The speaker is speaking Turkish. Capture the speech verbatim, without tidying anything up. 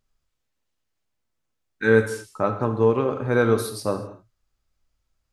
Evet kankam doğru. Helal olsun sana.